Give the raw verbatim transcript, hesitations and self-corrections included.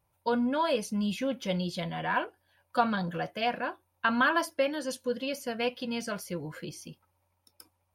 on no és ni jutge ni general, com a Anglaterra, a males penes es podria saber quin és el seu ofici.